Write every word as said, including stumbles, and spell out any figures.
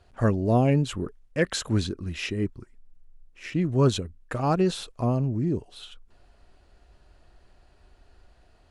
Her lines were exquisitely shapely. She was a goddess on wheels.